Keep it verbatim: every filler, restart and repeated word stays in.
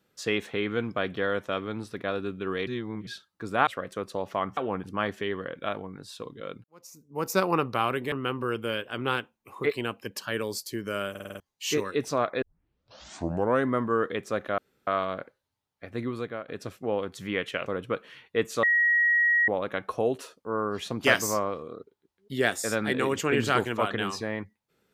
Safe Haven by Gareth Evans, the guy that did the Raid movies, because that's right. So it's all found. That one is my favorite. That one is so good. What's what's that one about again? Remember that I'm not hooking it, up the titles to the short. It, it's a. It, from what I remember, it's like a. Uh, I think it was like a. It's a well, it's V H S footage, but it's a, well like a cult or some type yes. of a. Yes, and then I know it, which one you're talking about now. Insane.